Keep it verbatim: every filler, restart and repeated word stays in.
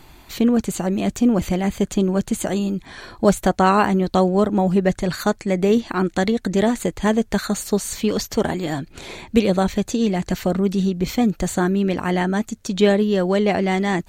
ألف وتسعمائة وثلاثة وتسعين، واستطاع أن يطور موهبة الخط لديه عن طريق دراسة هذا التخصص في أستراليا، بالإضافة إلى تفرده بفن تصاميم العلامات التجارية والإعلانات